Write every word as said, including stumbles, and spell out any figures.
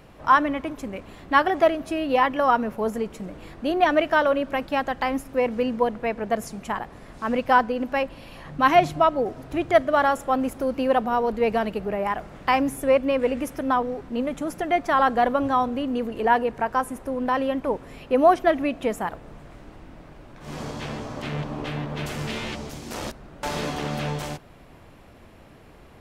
ఆమె నటించింది. నగలు ధరించి యాడ్లో ఆమె ఫోజులు ఇచ్చింది. దీన్ని అమెరికాలోని ప్రఖ్యాత టైమ్స్ స్క్వేర్ బిల్ బోర్డుపై ప్రదర్శించారు. అమెరికా దీనిపై మహేష్ బాబు ట్విట్టర్ ద్వారా స్పందిస్తూ తీవ్ర భావోద్వేగానికి గురయ్యారు. టైమ్స్ స్క్వేర్నే వెలిగిస్తున్నావు, నిన్ను చూస్తుంటే చాలా గర్వంగా ఉంది, నీవు ఇలాగే ప్రకాశిస్తూ ఉండాలి అంటూ ఎమోషనల్ ట్వీట్ చేశారు.